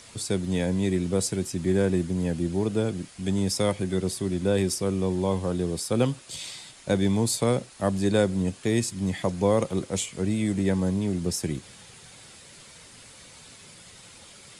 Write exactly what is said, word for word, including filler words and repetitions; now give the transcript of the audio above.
موسى بن أمير البصرة بلال بن أبي بردة بن صاحب رسول الله صلى الله عليه وسلم أبي موسى عبد الله بن قيس بن حضار الأشعري اليماني البصري.